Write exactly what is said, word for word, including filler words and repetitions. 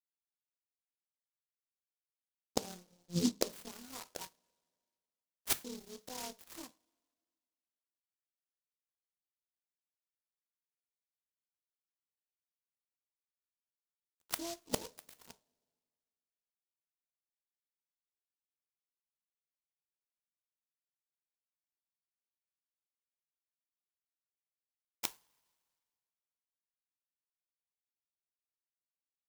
嗯，我想好了，是一道菜。中国的菜。